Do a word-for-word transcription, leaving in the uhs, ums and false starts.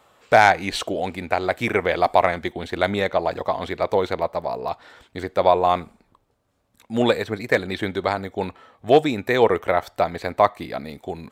pääisku onkin tällä kirveellä parempi kuin sillä miekalla, joka on sillä toisella tavalla. Ja sitten tavallaan mulle esimerkiksi itselleni syntyi vähän niin kuin WoWin teorycraftaamisen takia niin kuin